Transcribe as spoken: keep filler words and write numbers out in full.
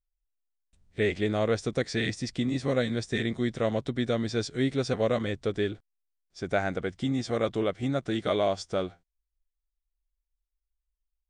Reeglina arvestatakse Eestis kinnisvarainvesteeringuid raamatupidamises õiglase vara meetodil. See tähendab, et kinnisvara tuleb hinnata igal aastal.